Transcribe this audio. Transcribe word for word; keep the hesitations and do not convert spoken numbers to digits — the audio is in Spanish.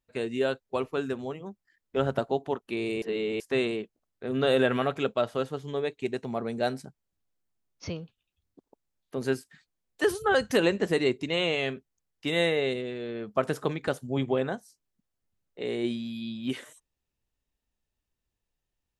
que diga cuál fue el demonio que los atacó porque eh, este, un- el hermano que le pasó eso a su novia quiere tomar venganza. Sí. Entonces, es una excelente serie. Tiene, tiene partes cómicas muy buenas. eh, y